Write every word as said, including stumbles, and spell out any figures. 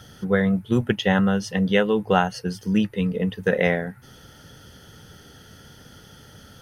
wearing blue pajamas and yellow glasses leaping into the air.